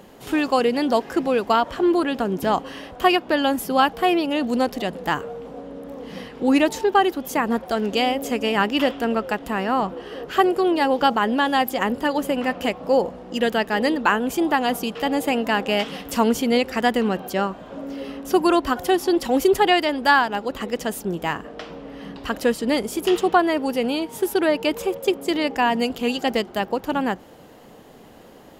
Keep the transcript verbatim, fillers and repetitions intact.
풀거리는 너크볼과 팜볼을 던져 타격 밸런스와 타이밍을 무너뜨렸다. 오히려 출발이 좋지 않았던 게 제게 약이 됐던 것 같아요. 한국 야구가 만만하지 않다고 생각했고 이러다가는 망신당할 수 있다는 생각에 정신을 가다듬었죠. 속으로 박철순 정신 차려야 된다라고 다그쳤습니다. 박철순은 시즌 초반을 보자니 스스로에게 채찍질을 가하는 계기가 됐다고 털어놨다.